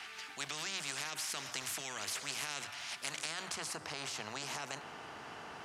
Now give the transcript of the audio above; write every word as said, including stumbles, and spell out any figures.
We believe you have something for us. We have an anticipation. We have an